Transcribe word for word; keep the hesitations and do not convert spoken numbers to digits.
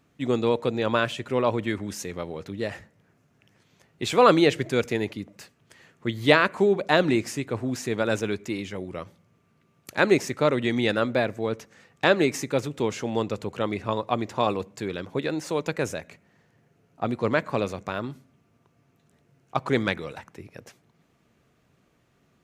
úgy gondolkodni a másikról, ahogy ő húsz éve volt, ugye? És valami ilyesmi történik itt, hogy Jákob emlékszik a húsz évvel ezelőtti Ézsaúra. Emlékszik arra, hogy ő milyen ember volt, emlékszik az utolsó mondatokra, amit hallott tőlem. Hogyan szóltak ezek? Amikor meghal az apám, akkor én megöllek téged.